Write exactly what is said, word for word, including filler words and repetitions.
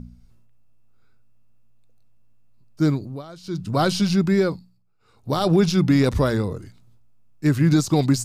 then why should why should you be a why would you be a priority if you're just gonna be